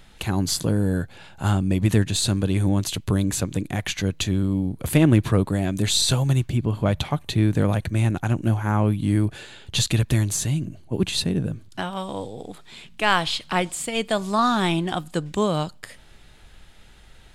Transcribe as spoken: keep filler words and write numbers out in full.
counselor, um, maybe they're just somebody who wants to bring something extra to a family program. There's so many people who I talk to, they're like, man, I don't know how you just get up there and sing. What would you say to them? Oh, gosh, I'd say the line of the book